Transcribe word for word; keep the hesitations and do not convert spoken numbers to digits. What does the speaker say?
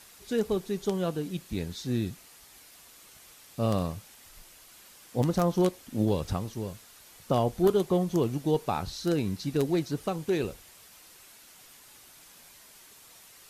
最后最重要的一点是，呃，我们常说，我常说，导播的工作如果把摄影机的位置放对了，